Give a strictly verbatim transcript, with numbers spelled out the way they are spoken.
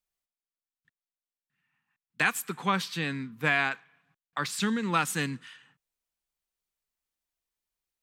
That's the question that our sermon lesson